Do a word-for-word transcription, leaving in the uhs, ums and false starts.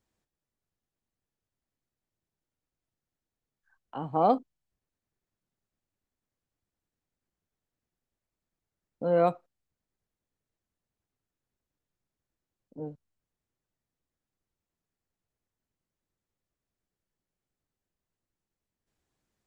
Aha, ja. Ja.